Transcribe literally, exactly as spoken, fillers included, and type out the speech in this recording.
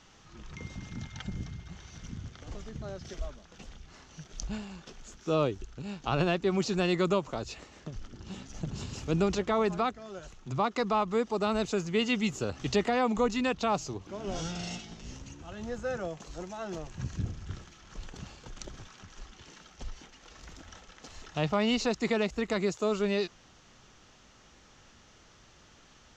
No to ty stawiasz kebaba. Stoj, ale najpierw musisz na niego dopchać. Będą czekały dwa, dwa kebaby podane przez dwie dziewice i czekają godzinę czasu. Kolo, ale nie zero, normalno. Najfajniejsze w tych elektrykach jest to, że nie...